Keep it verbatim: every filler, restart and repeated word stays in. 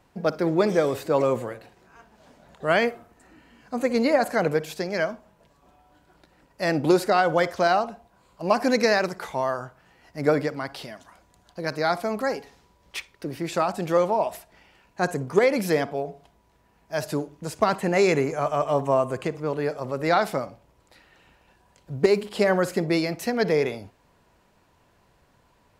but the window is still over it, right? I'm thinking, yeah, it's kind of interesting, you know. And blue sky, white cloud. I'm not going to get out of the car and go get my camera. I got the iPhone, great. Took a few shots and drove off. That's a great example as to the spontaneity of, of uh, the capability of uh, the iPhone. Big cameras can be intimidating.